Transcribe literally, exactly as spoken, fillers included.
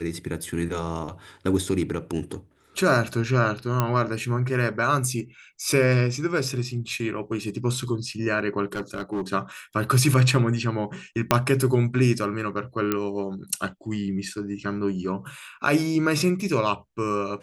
ispirazione da, da questo libro, appunto. Certo, certo, no, guarda, ci mancherebbe. Anzi, se, se devo essere sincero, poi se ti posso consigliare qualche altra cosa, fa- così facciamo, diciamo, il pacchetto completo, almeno per quello a cui mi sto dedicando io. Hai mai sentito l'app